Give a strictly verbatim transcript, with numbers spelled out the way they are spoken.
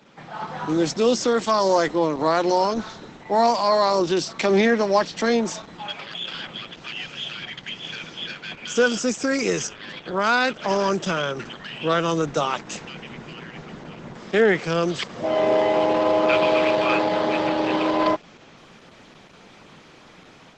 When there's no surf, I'll like go and ride along, or I'll, or I'll just come here to watch trains. seven six three is right on time, right on the dot. Here he comes.